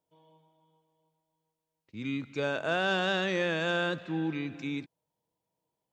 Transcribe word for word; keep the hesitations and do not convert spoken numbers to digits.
تلك آيات الكتاب